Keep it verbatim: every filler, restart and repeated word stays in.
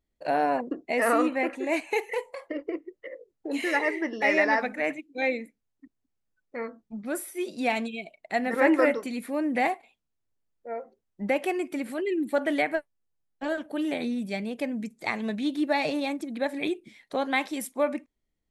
اه اه. اسيبك لا. كنت بحب ال- ايوه انا الالعاب دي. فاكراها دي كويس. اه. بصي يعني انا زمان فاكره برضو. التليفون ده. اه. ده كان التليفون المفضل لعبه لكل عيد. يعني هي كانت بت... يعني لما بيجي بقى ايه، يعني انت بتجيبها في العيد تقعد معاكي اسبوع